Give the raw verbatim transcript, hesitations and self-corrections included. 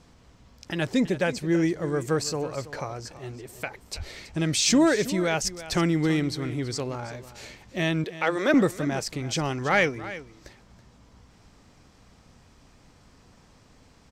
And I think that that's really a reversal of cause and effect. And I'm sure if you asked Tony Williams when he was alive, and I remember from asking John Riley,